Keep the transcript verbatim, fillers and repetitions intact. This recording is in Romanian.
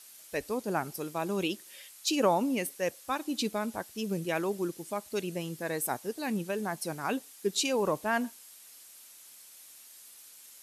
Pe tot lanțul valoric, CIROM este participant activ în dialogul cu factorii de interes atât la nivel național cât și european